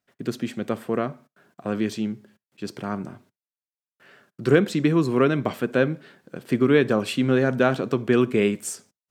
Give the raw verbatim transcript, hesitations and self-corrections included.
Je to spíš metafora, ale věřím, že správná. V druhém příběhu s Warrenem Buffettem figuruje další miliardář, a to Bill Gates.